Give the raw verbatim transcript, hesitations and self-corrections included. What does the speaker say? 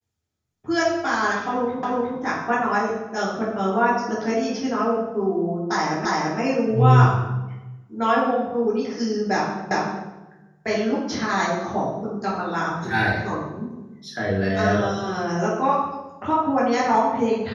เพื่อนปาเขารู้เขารู้จักว่าน้อยเออคนเออว่ามันเคยได้ยินชื่อน้อยวงพลูแต่ไม่รู้อืว่ามน้อยวงพลูนี่คือแบบเป็นลูกชายของคุณกำมลาศรีใช่สนใช่แล้เออวแล้วก็ครอบครัวเนี้ยร้องเพลง